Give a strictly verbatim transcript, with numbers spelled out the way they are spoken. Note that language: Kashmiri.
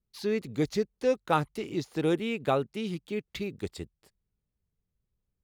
سۭتۍ گژھِتھ تہٕ کانٛہہ تہِ اضطراری غلطی ہٮ۪کہِ ٹھیک گٔژھِتھ۔